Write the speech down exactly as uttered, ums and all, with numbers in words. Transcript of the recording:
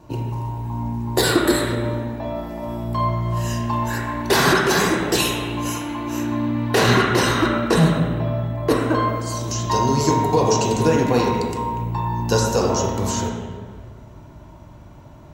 Слушай, да ну ее к бабушке никуда не поеду. Достала уже бывшая.